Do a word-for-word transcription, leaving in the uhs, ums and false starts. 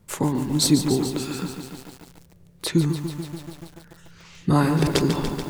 From the border to my little